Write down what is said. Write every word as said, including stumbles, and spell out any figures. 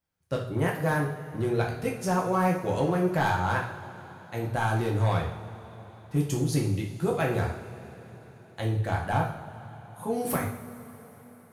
Tật nhát gan nhưng lại thích ra oai của ông anh cả. Anh ta liền hỏi: thế chú Dình định cướp anh à? Anh cả đáp: không phải.